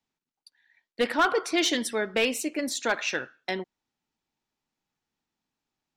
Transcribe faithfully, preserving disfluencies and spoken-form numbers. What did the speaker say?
The competitions were basic in structure and